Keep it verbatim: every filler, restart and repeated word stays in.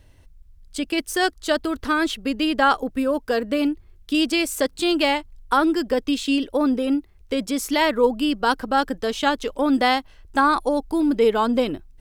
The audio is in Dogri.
चकित्सक चतुर्थांश बिधि दा उपयोग करदे न की जे सच्चें गै अंग गतिशील होंदे न ते जिसलै रोगी बक्ख बक्ख दशा च होंदा ऐ तां ओह् घुमदे रौंह्‌दे न।